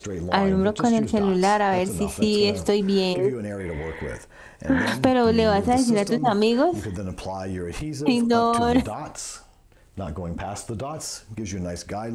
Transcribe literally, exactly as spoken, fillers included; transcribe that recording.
Alumbro con el celular a ver si sí estoy bien. Pero le vas a decir a tus amigos. Y no.